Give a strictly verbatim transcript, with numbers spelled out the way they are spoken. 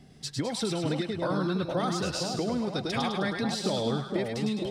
You also don't want to get burned in the process. Going with a top-ranked installer, fifteen